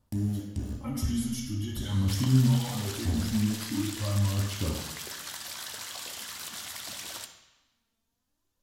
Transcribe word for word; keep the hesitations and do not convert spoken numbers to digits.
Anschließend studierte er Maschinenbau an der Technischen Hochschule Weimar-Stadt.